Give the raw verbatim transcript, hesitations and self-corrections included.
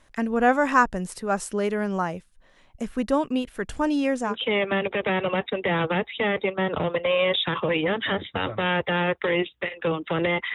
And whatever happens to us later in life, if we don't meet for twenty years after که منو به برنامه‌تون دعوت کردین. من آمنه شهاییان هستم و در بریزبن به عنوان